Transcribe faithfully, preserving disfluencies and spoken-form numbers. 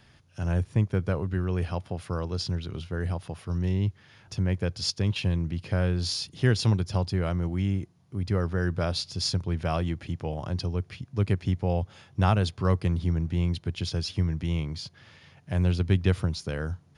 And I think that that would be really helpful for our listeners. It was very helpful for me to make that distinction, because here at Someone to Tell To, I mean, we we do our very best to simply value people and to look look at people not as broken human beings, but just as human beings. And there's a big difference there.